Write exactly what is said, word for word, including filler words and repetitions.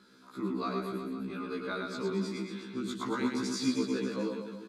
through life, and you know, they got it so easy. It was great to see what they go